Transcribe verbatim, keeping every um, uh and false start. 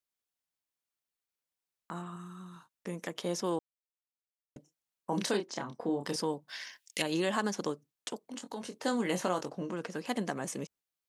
아 그러니까 계속 멈춰 있지 않고 계속 내가 일을 하면서도 쪼끔 쪼끔씩 틈을 내서라도 공부를 계속 해야 된다는 말씀이